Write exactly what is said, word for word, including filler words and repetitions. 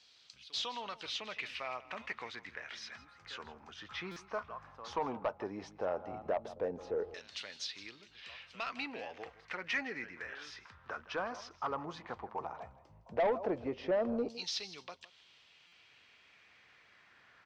Sono una persona che fa tante cose diverse. Sono un musicista, sono il batterista di Dub Spencer e Trance Hill, ma mi muovo tra generi diversi, dal jazz alla musica popolare. Da oltre dieci anni insegno batteria.